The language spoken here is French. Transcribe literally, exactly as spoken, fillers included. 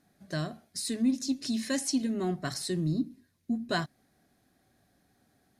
Ta se multiplie facilement par semis ou par